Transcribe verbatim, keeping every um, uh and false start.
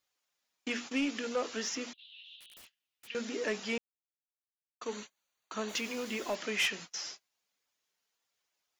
If we do not receive, it will be again continue the operations.